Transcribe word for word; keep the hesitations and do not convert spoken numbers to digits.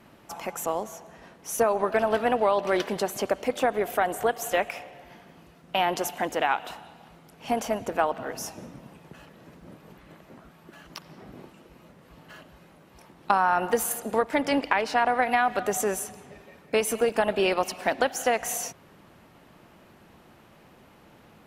pixels. So we're going to live in a world where you can just take a picture of your friend's lipstick and just print it out. Hint, hint, developers. Um, this, we're printing eyeshadow right now, but this is basically going to be able to print lipsticks,